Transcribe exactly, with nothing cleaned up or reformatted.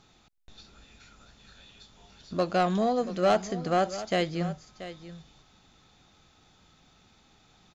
богомолов двадцать двадцать один